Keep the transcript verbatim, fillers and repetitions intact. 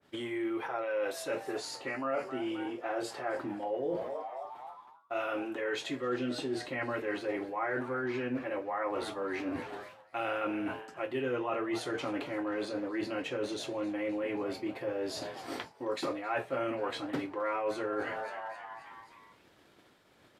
you how to set this camera up, the Aztec Mole. Um, there's two versions to this camera. There's a wired version and a wireless version. Um, I did a lot of research on the cameras, and the reason I chose this one mainly was because it works on the iPhone, it works on any browser.